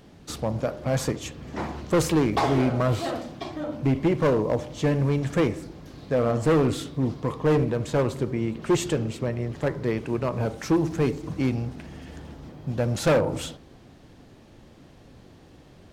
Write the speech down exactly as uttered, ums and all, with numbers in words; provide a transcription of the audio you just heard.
From that passage. Firstly, we must be people of genuine faith. There are those who proclaim themselves to be Christians when in fact they do not have true faith in themselves.